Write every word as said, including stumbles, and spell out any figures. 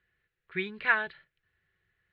Green card.